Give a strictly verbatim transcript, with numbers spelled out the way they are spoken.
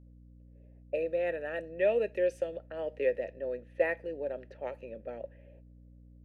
Amen. And I know that there's some out there that know exactly what I'm talking about.